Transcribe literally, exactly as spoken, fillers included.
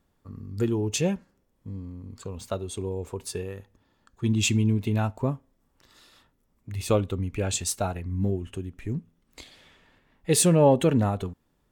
veloce, mm, sono stato solo forse quindici minuti in acqua, di solito mi piace stare molto di più, e sono tornato